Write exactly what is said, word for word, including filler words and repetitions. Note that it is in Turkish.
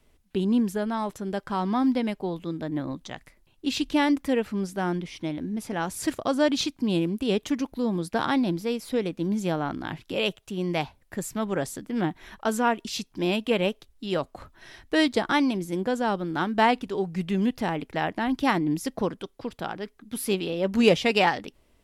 benim zan altında kalmam demek olduğunda ne olacak? İşi kendi tarafımızdan düşünelim. Mesela sırf azar işitmeyelim diye çocukluğumuzda annemize söylediğimiz yalanlar. Gerektiğinde kısmı burası değil mi? Azar işitmeye gerek yok. Böylece annemizin gazabından, belki de o güdümlü terliklerden kendimizi koruduk, kurtardık. Bu seviyeye, bu yaşa geldik.